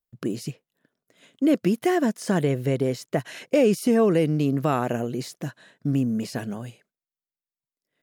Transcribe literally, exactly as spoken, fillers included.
upisi. Ne pitävät sadevedestä, ei se ole niin vaarallista, Mimmi sanoi.